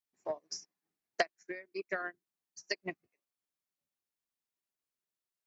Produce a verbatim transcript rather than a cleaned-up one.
Falls that rarely turn significant.